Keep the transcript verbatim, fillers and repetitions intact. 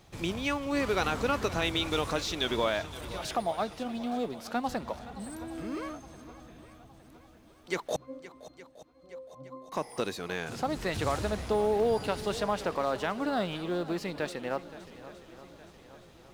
ミニオンウェーブがなくなったタイミングのカジシンの呼び声。いやしかも相手のミニオンウェーブに使えませんか。いやこいやこいやこいやこいやかったですよね。サビツ選手がアルティメットをキャストしてましたから、ジャングル内にいる ブイスリー に対して狙って